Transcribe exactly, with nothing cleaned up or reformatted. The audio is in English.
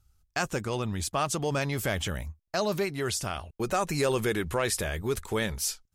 Ethical and responsible manufacturing. Elevate your style without the elevated price tag with Quince.